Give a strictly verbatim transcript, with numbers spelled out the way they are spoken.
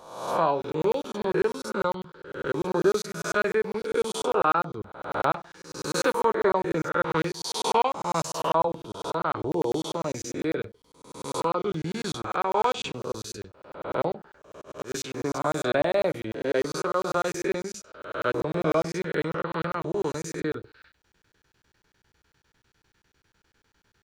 Ah, os modelos não. Os modelos que você vai ver muito pelo seu lado, tá? Se você for pegar um tênis para correr só no asfalto, só na rua ou só na esteira, do lado liso, tá ótimo para você. Então, esse tênis mais leve, e aí você vai usar esse tênis para ter um melhor desempenho para correr na rua ou na esteira.